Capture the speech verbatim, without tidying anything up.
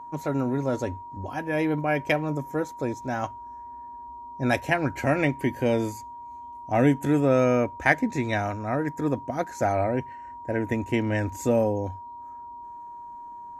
I'm starting to realize, like, why did I even buy a cabin in the first place now? And I can't return it because I already threw the packaging out and I already threw the box out. I already that everything came in. So